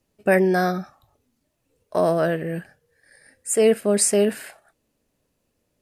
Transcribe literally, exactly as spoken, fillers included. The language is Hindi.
पढ़ना और सिर्फ और सिर्फ